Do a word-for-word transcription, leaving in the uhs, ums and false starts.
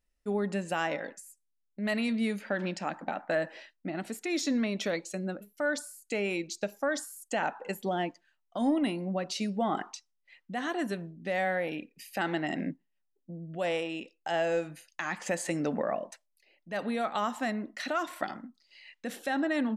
your desires. Many of you have heard me talk about the manifestation matrix, and the first stage, the first step is like owning what you want. That is a very feminine way of accessing the world that we are often cut off from. The feminine